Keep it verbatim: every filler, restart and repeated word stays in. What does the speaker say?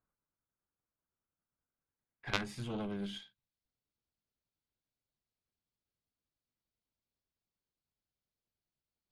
Telsiz olabilir.